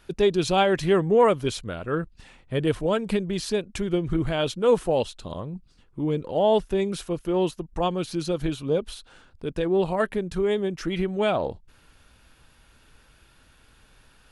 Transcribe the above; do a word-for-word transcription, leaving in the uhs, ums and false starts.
that they desire to hear more of this matter, and if one can be sent to them who has no false tongue, who in all things fulfills the promises of his lips, that they will hearken to him and treat him well.